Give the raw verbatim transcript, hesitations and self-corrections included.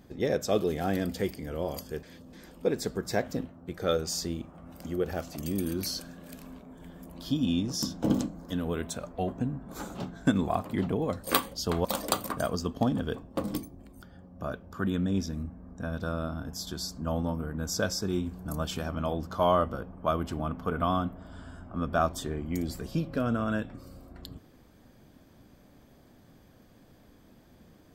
Yeah, it's ugly. I am taking it off. It, but it's a protectant because, see, you would have to use keys in order to open and lock your door. So that was the point of it. But pretty amazing that uh, it's just no longer a necessity unless you have an old car, but why would you want to put it on? I'm about to use the heat gun on it.